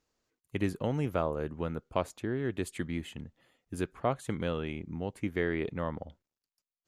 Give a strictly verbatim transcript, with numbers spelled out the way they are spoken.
It is only valid when the posterior distribution is approximately multivariate normal.